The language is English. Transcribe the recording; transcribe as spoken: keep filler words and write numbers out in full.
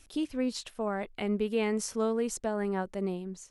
Keith reached for it and began slowly spelling out the names.